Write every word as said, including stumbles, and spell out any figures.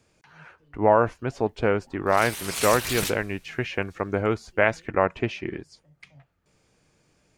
Dwarf mistletoes derive the majority of their nutrition from the host's vascular tissues.